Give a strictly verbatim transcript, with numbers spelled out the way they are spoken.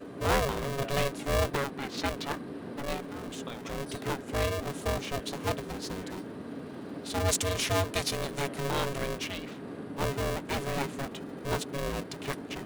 Late through the centre, and the approach towards the Group three were four ships ahead of the centre, so as to ensure getting at their Commander-in-Chief, on whom every effort must be made to capture.